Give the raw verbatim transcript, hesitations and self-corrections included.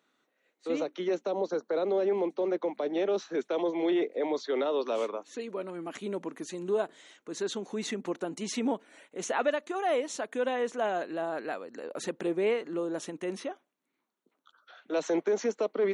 Entonces ¿sí? Aquí ya estamos esperando, hay un montón de compañeros, estamos muy emocionados, la verdad. Sí, bueno, me imagino, porque sin duda, pues es un juicio importantísimo. Es, a ver, ¿a qué hora es? ¿A qué hora es la, la, la, la se prevé lo de la sentencia? La sentencia está prevista